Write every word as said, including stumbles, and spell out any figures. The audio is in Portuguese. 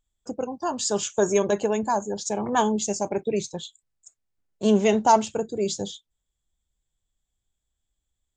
E perguntámos se eles faziam daquilo em casa. Eles disseram, não, isto é só para turistas. Inventámos para turistas.